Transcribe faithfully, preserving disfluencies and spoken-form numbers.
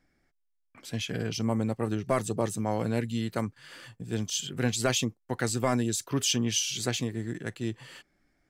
W sensie, że mamy naprawdę już bardzo, bardzo mało energii i tam wręcz, wręcz zasięg pokazywany jest krótszy niż zasięg, jaki